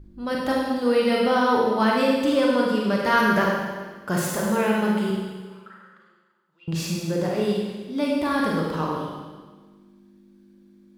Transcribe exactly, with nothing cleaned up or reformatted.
ꯃꯇꯝ ꯂꯣꯏꯔꯕ ꯋꯥꯔꯦꯟꯇꯤ ꯑꯃꯒꯤ ꯃꯇꯥꯡꯗ ꯀꯁꯇꯃꯔ ꯑꯃꯒꯤ ꯌꯦꯡꯁꯤꯟꯕꯗ ꯑꯩ ꯂꯩꯇꯥꯗꯕ ꯐꯥꯎꯏ ꯫